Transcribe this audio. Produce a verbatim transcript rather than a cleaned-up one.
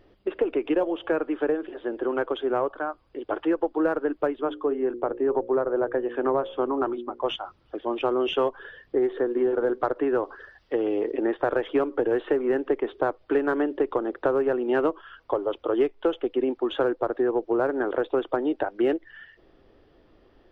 Es que el que quiera buscar diferencias entre una cosa y la otra, el Partido Popular del País Vasco y el Partido Popular de la calle Génova son una misma cosa. Alfonso Alonso es el líder del partido eh, en esta región, pero es evidente que está plenamente conectado y alineado con los proyectos que quiere impulsar el Partido Popular en el resto de España y también